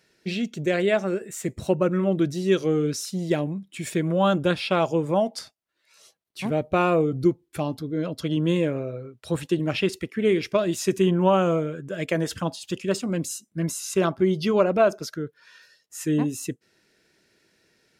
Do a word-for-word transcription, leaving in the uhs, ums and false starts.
logique derrière, c'est probablement de dire euh, si y a, tu fais moins d'achats-reventes, tu ne vas pas, euh, entre guillemets, euh, profiter du marché et spéculer. Je pense, c'était une loi euh, avec un esprit anti-spéculation, même si, même si c'est un peu idiot à la base, parce que c'est, hein c'est